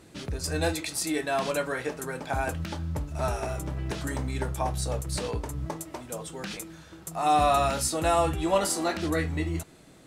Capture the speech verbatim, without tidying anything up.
with this. And as you can see it now, whenever I hit the red pad, uh, the green meter pops up, so you know it's working. Uh, so now you want to select the right MIDI